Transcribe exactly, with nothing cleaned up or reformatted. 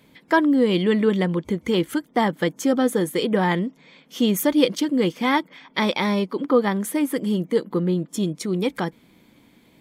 Con người luôn luôn là một thực thể phức tạp và chưa bao giờ dễ đoán. Khi xuất hiện trước người khác, ai ai cũng cố gắng xây dựng hình tượng của mình chỉn chu nhất có thể.